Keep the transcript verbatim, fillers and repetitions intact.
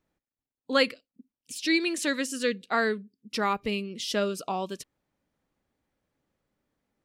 like streaming services are are dropping shows all the time.